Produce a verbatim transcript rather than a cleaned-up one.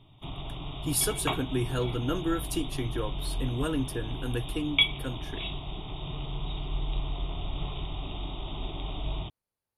He subsequently held a number of teaching jobs in Wellington and the King Country.